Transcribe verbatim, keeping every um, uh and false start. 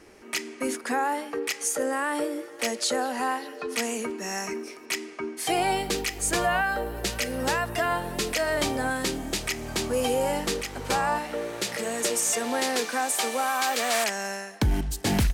We've crossed the line, but you're halfway back. Fears alone, you have conquered none. We're here apart, cause you're somewhere across the water.